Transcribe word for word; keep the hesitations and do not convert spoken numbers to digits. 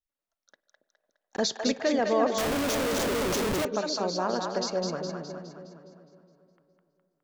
Explica llavors una solució possible per salvar l'espècie humana.